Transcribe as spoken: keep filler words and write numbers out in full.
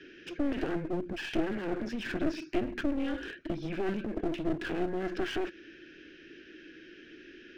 Team mit einem roten Stern haben sich für das Endturnier der jeweiligen Kontinentalmeisterschaft